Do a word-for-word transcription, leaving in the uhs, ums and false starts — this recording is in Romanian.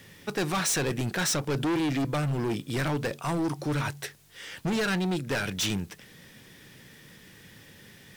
Toate vasele din casa pădurii Libanului erau de aur curat. Nu era nimic de argint.